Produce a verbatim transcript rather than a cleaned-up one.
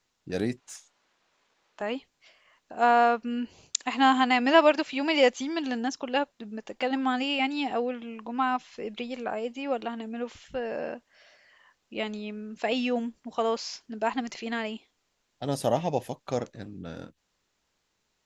يا ريت. طيب. أم، احنا هنعملها برضو في يوم اليتيم اللي الناس كلها بت- بتتكلم عليه، يعني اول جمعة في ابريل عادي، ولا هنعمله في يعني في اي يوم وخلاص نبقى احنا متفقين عليه؟ انا صراحة بفكر ان